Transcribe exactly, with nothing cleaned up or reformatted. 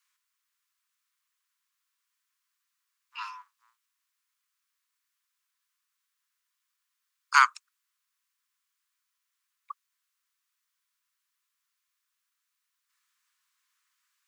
อืมครับ